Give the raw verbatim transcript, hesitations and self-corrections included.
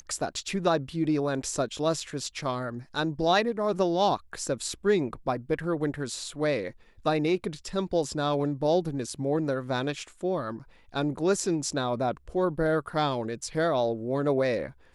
that to thy beauty lent such lustrous charm, and blinded are the locks of spring by bitter winter's sway. Thy naked temples now in baldness mourn their vanished form, and glistens now that poor bare crown, its hair all worn away.